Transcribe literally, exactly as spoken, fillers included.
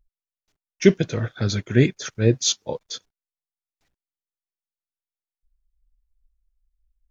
Jupiter has a great red spot.